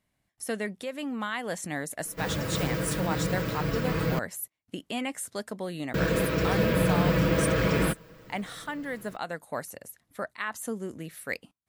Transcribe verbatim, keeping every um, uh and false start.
So they're giving my listeners a special chance to watch their popular course, The Inexplicable Universe, Unsolved Mysteries, and hundreds of other courses for absolutely free.